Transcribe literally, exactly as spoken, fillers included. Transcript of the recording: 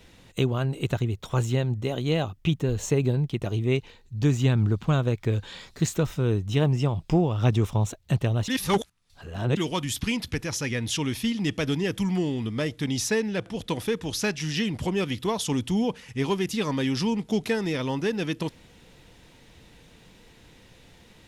Ewan est arrivé troisième derrière Peter Sagan qui est arrivé deuxième. Le point avec Christophe Diremzian pour Radio France Internationale. Le roi du sprint, Peter Sagan, sur le fil n'est pas donné à tout le monde. Mike Tennyson l'a pourtant fait pour s'adjuger une première victoire sur le Tour et revêtir un maillot jaune qu'aucun Néerlandais n'avait tenté.